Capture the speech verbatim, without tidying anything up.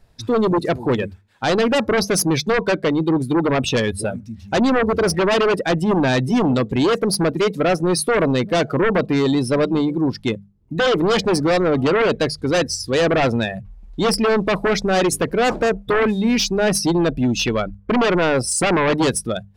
что-нибудь обходят. А иногда просто смешно, как они друг с другом общаются. Они могут разговаривать один на один, но при этом смотреть в разные стороны, как роботы или заводные игрушки. Да и внешность главного героя, так сказать, своеобразная. Если он похож на аристократа, то лишь на сильно пьющего. Примерно с самого детства.